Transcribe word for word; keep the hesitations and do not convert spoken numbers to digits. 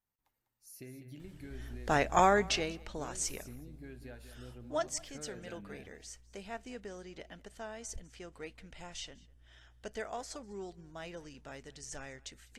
by R J Palacio. Once kids are middle graders, they have the ability to empathize and feel great compassion, but they're also ruled mightily by the desire to